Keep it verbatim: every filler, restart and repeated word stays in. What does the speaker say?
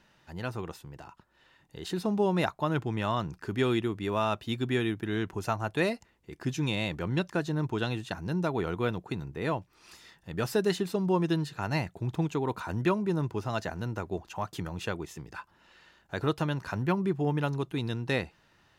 아니라서 그렇습니다. 실손보험의 약관을 보면 급여 의료비와 비급여 의료비를 보상하되 그중에 몇몇 가지는 보장해주지 않는다고 열거해 놓고 있는데요. 몇 세대 실손보험이든지 간에 공통적으로 간병비는 보상하지 않는다고 정확히 명시하고 있습니다. 그렇다면 간병비 보험이라는 것도 있는데